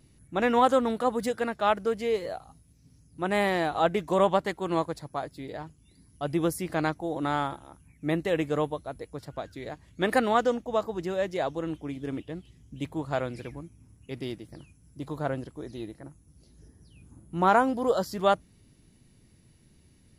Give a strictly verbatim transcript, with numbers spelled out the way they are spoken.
माने नोआ दो नोंका बुझे कना कार्ड दो जे माने अडी गौरवते को नोआ को छापा चुया आदिवासी कना को ओना मेनते अडी गौरव काते को छापा चुया मेनखान नोआ दो उनको बाको बुझेवा जे आबोरन कुड़ी गिद्रा मिटन दिकु घारंज रेबन इदी इदी कना दिकु घारंज रे को इदी इदी कना मारांग बुरु आशीर्वाद